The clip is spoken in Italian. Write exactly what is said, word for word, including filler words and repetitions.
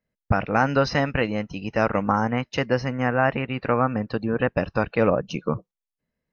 Parlando sempre di antichità romane, c'è da segnalare il ritrovamento di un reperto archeologico.